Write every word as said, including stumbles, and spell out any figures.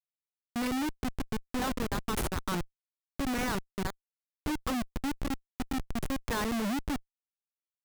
ਮੈਨੂੰ ਹੋਇਆ ਹੋਇਆ ਹਾਸਾ ਆਇਆ ਤੇ ਮੈਂ ਆਖਿਆ, ਤੂੰ ਅੰਗਰੇਜ਼ੀ ਨਾਲ ਨਹੀਂ